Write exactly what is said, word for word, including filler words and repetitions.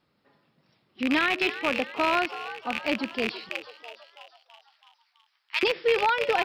united for the cause of education. And if we want to